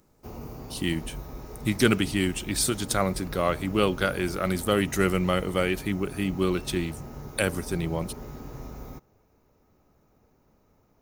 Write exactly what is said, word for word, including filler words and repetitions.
Huge. He's going to be huge. He's such a talented guy. He will get his, and he's very driven, motivated. He, he will achieve everything he wants.